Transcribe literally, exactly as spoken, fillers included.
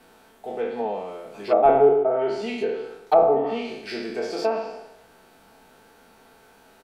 complètement euh, déjà agnostique, apolitique, je déteste ça.